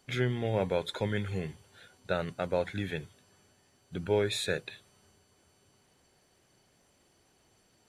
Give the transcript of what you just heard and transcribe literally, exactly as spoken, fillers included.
dream more about coming home than about leaving, the boy said.